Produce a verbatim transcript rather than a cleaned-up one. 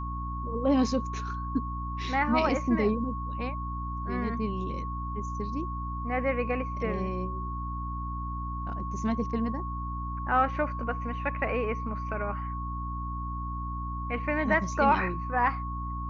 والله ما شُفته. ما هو ما اسم اسم بيومي فؤاد في إمم. نادي ال السري؟ نادي الرجال السري. آآ آه، أنتِ سمعتِ الفيلم ده؟ آه شُفته، بس مش فاكرة إيه اسمه الصراحة. الفيلم إحنا ده فاشلين أوي. تحفة.